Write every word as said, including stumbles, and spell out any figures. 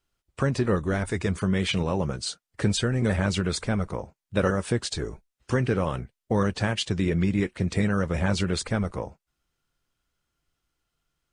Printed or graphic informational elements, concerning a hazardous chemical, that are affixed to, printed on, or attached to the immediate container of a hazardous chemical.